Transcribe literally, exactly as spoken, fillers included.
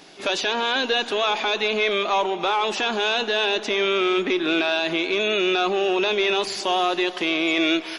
فشهادة أحدهم أربع شهادات بالله إنه لمن الصادقين.